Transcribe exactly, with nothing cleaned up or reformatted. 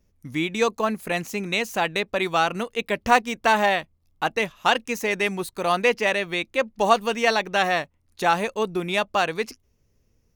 video conferencing ਨੇ ਸਾਡੇ ਪਰਿਵਾਰ ਨੂੰ ਇਕੱਠਾ ਕੀਤਾ ਹੈ ਅਤੇ ਹਰ ਕਿਸੇ ਦੇ ਮੁਸਕਰਾਉਂਦੇ ਚਿਹਰੇ ਵੇਖ ਕੇ ਬਹੁਤ ਵਧੀਆ ਲੱਗਦਾ ਹੈ, ਚਾਹੇ ਉਹ ਦੁਨੀਆ ਭਰ ਵਿੱਚ